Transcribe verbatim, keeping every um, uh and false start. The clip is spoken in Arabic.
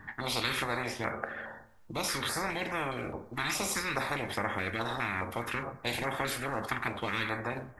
مش هنعيش في باريس لا. بس وخصوصا برضه باريس السيزون ده حلو بصراحة، هي بقى لها فترة، هي في الأول خالص في دوري الأبطال كانت واقعة جدا.